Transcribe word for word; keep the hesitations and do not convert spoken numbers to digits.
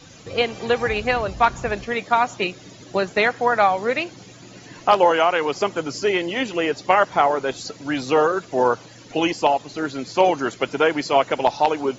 in Liberty Hill, and Fox seven Trudy Koski was there for it all. Rudy? Hi, Loriata. It was something to see, and usually it's firepower that's reserved for police officers and soldiers, but today we saw a couple of Hollywood